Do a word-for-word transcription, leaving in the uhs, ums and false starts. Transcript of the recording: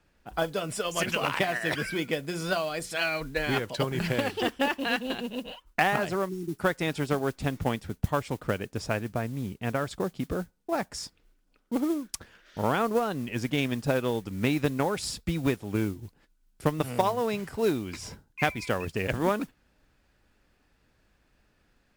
I've done so much podcasting this weekend. This is how I sound now. We have Tony Page. As Hi. a reminder, correct answers are worth ten points with partial credit decided by me and our scorekeeper, Lex. Woohoo! Round one is a game entitled May the Norse Be With Lou. From the mm. following clues... Happy Star Wars Day, everyone.